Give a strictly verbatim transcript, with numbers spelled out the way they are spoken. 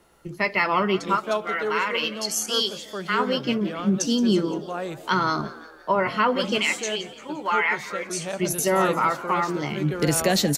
In fact, I've already talked to her about it to see how we can continue uh, or how we can actually improve our efforts to preserve our farmland. The discussions